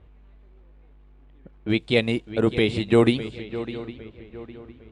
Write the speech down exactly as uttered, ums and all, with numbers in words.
विकी आणि रुपेश जोडी।